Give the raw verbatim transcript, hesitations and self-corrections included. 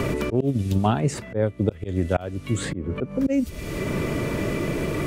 o mais perto da realidade possível. Eu também